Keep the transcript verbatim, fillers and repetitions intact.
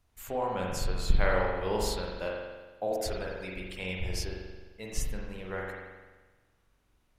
performance as Harold Wilson that ultimately became his instantly rec-